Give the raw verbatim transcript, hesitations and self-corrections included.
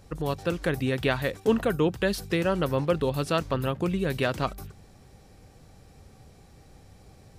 मुअत्तल कर दिया गया है। उनका डोप टेस्ट तेरह नवंबर दो हजार पंद्रह को लिया गया था।